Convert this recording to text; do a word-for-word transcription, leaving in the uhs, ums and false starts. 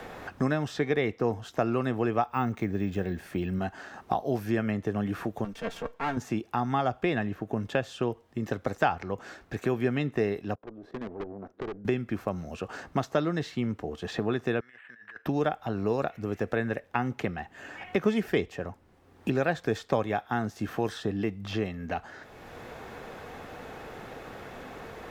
Non è un segreto, Stallone voleva anche dirigere il film, ma ovviamente non gli fu concesso, anzi a malapena gli fu concesso di interpretarlo, perché ovviamente la produzione voleva un attore ben più famoso, ma Stallone si impose: se volete la mia sceneggiatura allora dovete prendere anche me, e così fecero. Il resto è storia, anzi forse leggenda.